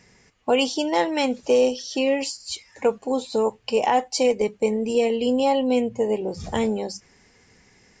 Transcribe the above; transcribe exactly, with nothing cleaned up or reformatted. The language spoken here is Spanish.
Originalmente, Hirsch propuso que "h" dependía linealmente de los años.